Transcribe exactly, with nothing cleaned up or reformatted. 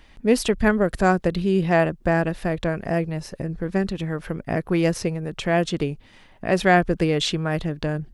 Mister Pembroke thought that he had a bad effect on Agnes and prevented her from acquiescing in the tragedy as rapidly as she might have done.